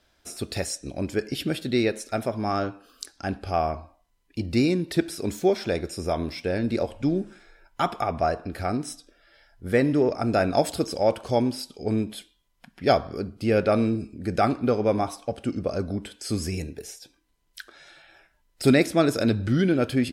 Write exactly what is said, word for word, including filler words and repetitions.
zu testen. Und ich möchte dir jetzt einfach mal ein paar Ideen, Tipps und Vorschläge zusammenstellen, die auch du abarbeiten kannst, wenn du an deinen Auftrittsort kommst und ja, dir dann Gedanken darüber machst, ob du überall gut zu sehen bist. Zunächst mal ist eine Bühne natürlich